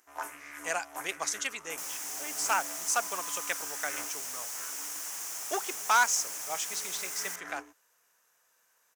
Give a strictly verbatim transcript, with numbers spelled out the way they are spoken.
era bastante evidente. A gente sabe, a gente sabe quando a pessoa quer provocar a gente ou não. O que passa, eu acho que isso que a gente tem que sempre ficar